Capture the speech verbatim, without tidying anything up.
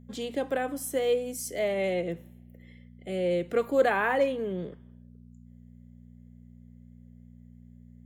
dica para vocês é, é, procurarem